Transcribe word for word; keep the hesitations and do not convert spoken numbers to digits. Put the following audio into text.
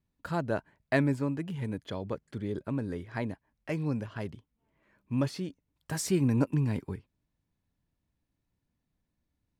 ꯃꯈꯥꯗ ꯑꯦꯃꯥꯖꯣꯟꯗꯒꯤ ꯍꯦꯟꯅ ꯆꯥꯎꯕ ꯇꯨꯔꯦꯜ ꯑꯃ ꯂꯩ ꯍꯥꯏꯅ ꯑꯩꯉꯣꯟꯗ ꯍꯥꯏꯔꯤ꯫ ꯃꯁꯤ ꯇꯁꯦꯡꯅ ꯉꯛꯅꯤꯡꯉꯥꯏ ꯑꯣꯏ!